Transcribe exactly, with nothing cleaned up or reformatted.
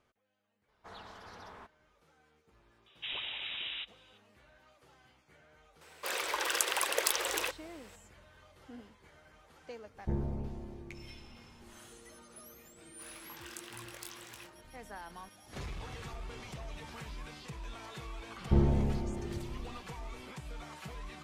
Shoes. They look better on me. There's a mom.